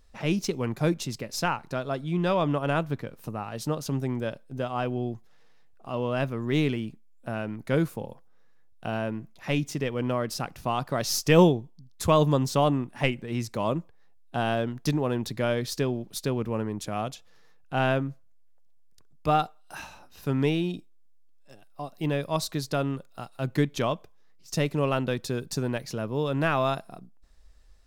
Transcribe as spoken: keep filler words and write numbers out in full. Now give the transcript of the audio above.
hate it when coaches get sacked. I, like, you know, I'm not an advocate for that. It's not something that, that I will, I will ever really um, go for. Um, hated it when Norwich sacked Farke. I still, twelve months on, hate that he's gone. Um, didn't want him to go. Still, still would want him in charge. Um, but for me, uh, you know, Oscar's done a, a good job. He's taken Orlando to, to the next level, and now I.